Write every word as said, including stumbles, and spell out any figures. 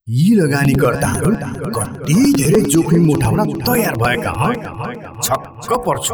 यी लगानीकर्ताहरू कति धेरै जोखिम उठाउन तयार भएका छक्क पर्छु।